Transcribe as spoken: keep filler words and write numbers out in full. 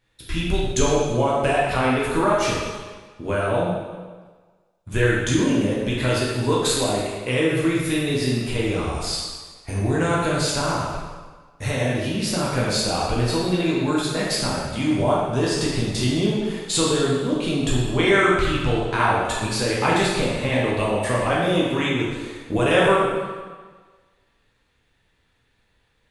People don't want that kind of corruption. Well, they're doing it because it looks like everything is in chaos. And we're not going to stop. And he's not going to stop. And it's only going to get worse next time. Do you want this to continue? So they're looking to wear people out and say, I just can't handle Donald Trump. I may agree with whatever,